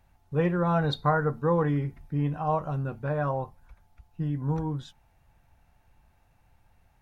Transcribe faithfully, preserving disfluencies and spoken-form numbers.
Later on, as part of Brody being out on the bail, he moves